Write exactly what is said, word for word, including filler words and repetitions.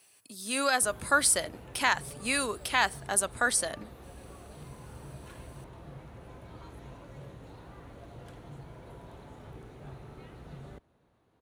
You as a person. Keth. You, Keth, as a person.